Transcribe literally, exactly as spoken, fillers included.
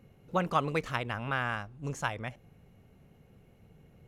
วันก่อนมึงไปถ่ายหนังมามึงใส่ไหม